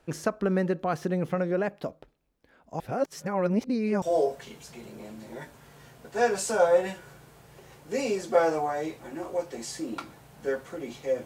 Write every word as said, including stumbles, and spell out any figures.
supplemented by sitting in front of your laptop. Of us now in the hole keeps getting in there. But that aside, these, by the way, are not what they seem. They're pretty heavy.